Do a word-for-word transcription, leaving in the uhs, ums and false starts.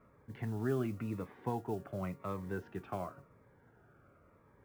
can really be the focal point of this guitar.